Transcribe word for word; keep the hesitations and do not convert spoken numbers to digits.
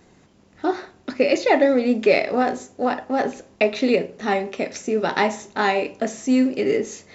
!huh! okay actually I don't really get what's what what's actually a time capsule but I I assume it is